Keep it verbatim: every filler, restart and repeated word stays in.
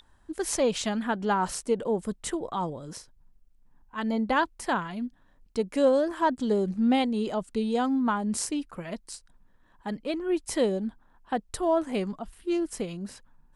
The conversation had lasted over two hours, and in that time the girl had learned many of the young man's secrets, and in return had told him a few things